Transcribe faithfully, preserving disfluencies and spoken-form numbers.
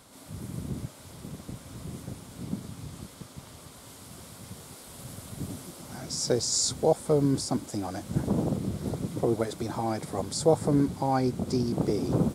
It says Swaffham something on it. Probably where it's been hired from. Swaffham I D B.